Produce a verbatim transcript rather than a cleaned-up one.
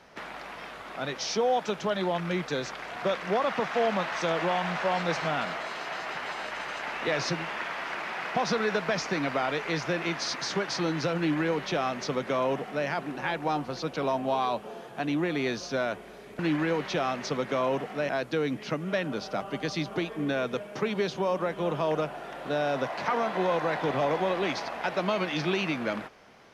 And it's short of twenty-one metres, but what a performance, uh, Ron, from this man. Yes, and possibly the best thing about it is that it's Switzerland's only real chance of a gold. They haven't had one for such a long while, and he really is uh, only real chance of a gold. They are doing tremendous stuff because he's beaten uh, the previous world record holder, the, the current world record holder. Well, at least at the moment he's leading them.